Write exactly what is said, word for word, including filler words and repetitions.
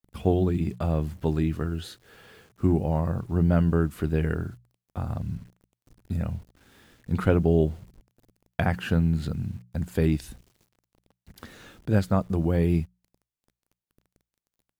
holy of believers who are remembered for their, um, you know, incredible actions and, and faith. But that's not the way